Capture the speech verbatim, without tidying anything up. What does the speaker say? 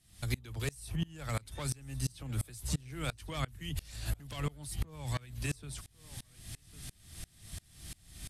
de Bressuire à la troisième édition de Festigeux à Thouars. Et puis nous parlerons sport avec dès ce soir